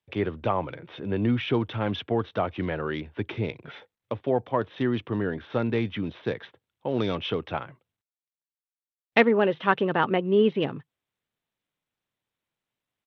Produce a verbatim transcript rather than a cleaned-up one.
decade of dominance in the new Showtime sports documentary, The Kings, a four-part series premiering Sunday, June sixth, only on Showtime. Everyone is talking about magnesium.